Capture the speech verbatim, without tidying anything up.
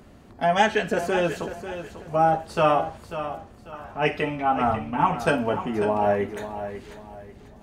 I imagine this is what uh, hiking on a mountain would be like.